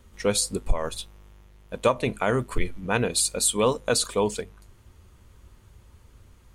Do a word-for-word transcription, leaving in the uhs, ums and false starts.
dressed the part, adopting Iroquois manners as well as clothing.